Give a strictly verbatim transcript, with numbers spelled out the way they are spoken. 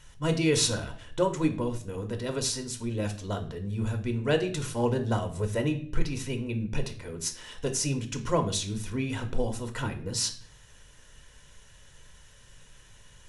My dear sir, don't we both know that ever since we left London you have been ready to fall in love with any pretty thing in petticoats that seemed to promise you three ha'porth of kindness?